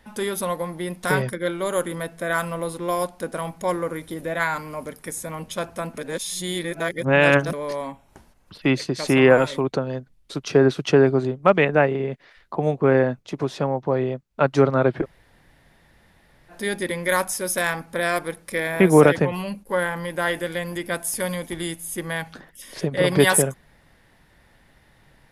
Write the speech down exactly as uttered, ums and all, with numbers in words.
Io sono convinta Sì. anche che loro rimetteranno lo slot, tra un po' lo richiederanno, perché se non c'è tanto da uscire, dai che Eh, tanto sì, che sì, sì, casomai. assolutamente. Succede, succede così. Va bene, dai, comunque ci possiamo poi aggiornare più. Io ti ringrazio sempre, eh, perché sei Figurati, comunque mi dai delle indicazioni utilissime sempre e un mi piacere.